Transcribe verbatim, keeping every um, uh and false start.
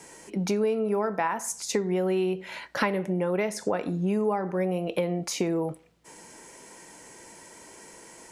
Doing your best to really kind of notice what you are bringing into